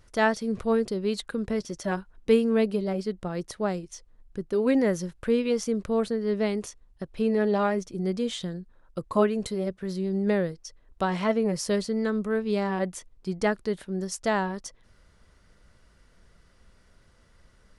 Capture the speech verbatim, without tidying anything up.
starting point of each competitor being regulated by its weight, but the winners of previous important events are penalized in addition, according to their presumed merit, by having a certain number of yards deducted from the start